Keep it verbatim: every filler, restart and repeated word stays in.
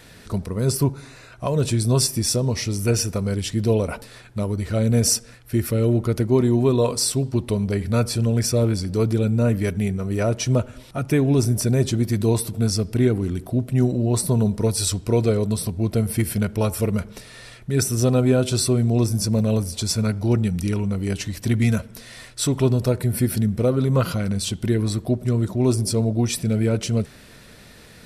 prvenstvu, a ona će iznositi samo šezdeset američkih dolara, navodi H N S. FIFA je ovu kategoriju uvela s uputom da ih nacionalni savezi dodijele najvjernijim navijačima, a te ulaznice neće biti dostupne za prijavu ili kupnju u osnovnom procesu prodaje, odnosno putem FIFIne platforme. Mjesta za navijače s ovim ulaznicama nalazit će se na gornjem dijelu navijačkih tribina. Sukladno takvim FIFInim pravilima, H N S će prijavu za kupnju ovih ulaznica omogućiti navijačima